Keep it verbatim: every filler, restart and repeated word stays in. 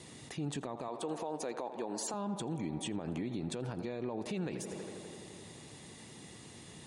天主教教宗方濟各用三種原住民語言進行嘅 Laudanis